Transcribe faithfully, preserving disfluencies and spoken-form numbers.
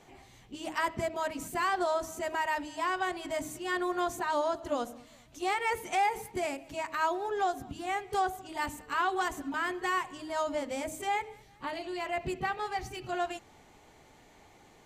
Y atemorizados se maravillaban y decían unos a otros: ¿quién es este que aún los vientos y las aguas manda y le obedecen? Aleluya. Repitamos versículo veinte.